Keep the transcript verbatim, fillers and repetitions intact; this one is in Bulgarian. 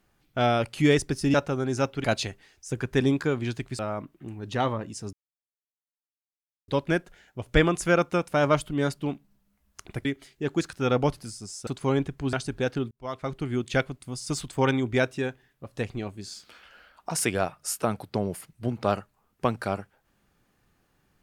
Uh, кю ей специализата, анализатори. Така че с Кателинка виждате какви са Java и с .дот нет. В Payment сферата това е вашето място. Така, и ако искате да работите с отворените позиции, нашите приятели от Plug Factor ви очакват с отворени обятия в техния офис. А сега Станко Томов, бунтар, панкар,